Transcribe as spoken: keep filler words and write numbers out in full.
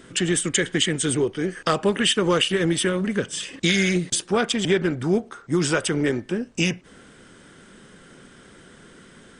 trzydzieści trzy tysięcy złotych, a pokryć to właśnie emisją obligacji. I spłacić jeden dług już zaciągnięty i